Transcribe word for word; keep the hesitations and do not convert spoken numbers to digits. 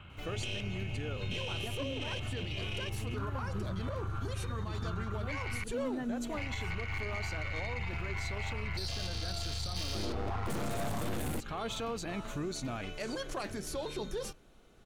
First thing you do. You are so right, Jimmy, and thanks for the reminder. You know, you should remind everyone else, too. That's why you should look for us at all of the great socially distant events this summer, like car shows and cruise nights. And we practice social distance.